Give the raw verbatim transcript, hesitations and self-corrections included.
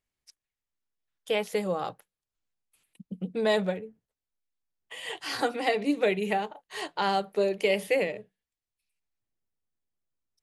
कैसे हो आप? मैं बड़ी। हाँ, मैं भी बढ़िया। आप कैसे हैं?